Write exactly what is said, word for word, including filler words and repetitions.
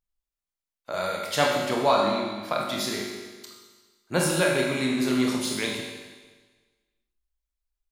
آه كنت شافه في جوالي فايف جي سريع. نزل لعبة يقول لي نزل مية وخمسة وسبعين كيلو.